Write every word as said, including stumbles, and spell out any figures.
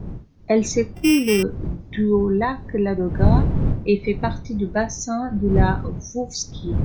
Elle s'écoule du au lac Ladoga et fait partie du bassin de la Vouvsky.